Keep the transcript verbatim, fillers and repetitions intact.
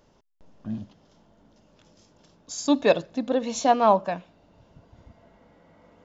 супер ты профессионалка